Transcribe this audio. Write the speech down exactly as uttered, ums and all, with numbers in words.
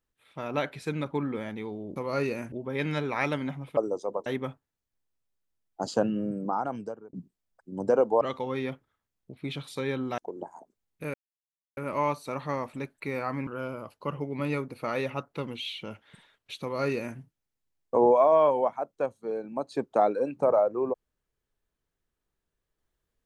فلا كسبنا كله يعني وطبيعية يعني، وبينا للعالم ان احنا في ولا ظبط؟ لعيبة عشان معانا مدرب، المدرب هو فرقة قوية وفي شخصية للع- كل حاجة. اه آه، الصراحة فليك عامل آه، افكار هجومية ودفاعية حتى مش مش طبيعية يعني. هو اه هو حتى في الماتش بتاع الانتر قالوا له